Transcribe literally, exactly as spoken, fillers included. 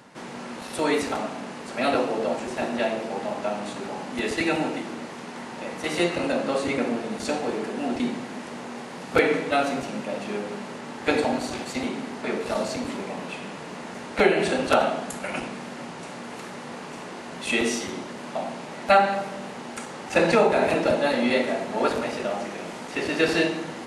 做一场什么样的活动，去参加一个活动当志工，也是一个目的。对，这些等等都是一个目的。你生活有一个目的，会让心情感觉更充实，心里会有比较幸福的感觉。个人成长、学习，好，那成就感跟短暂的愉悦感，我为什么会写到这个？其实就是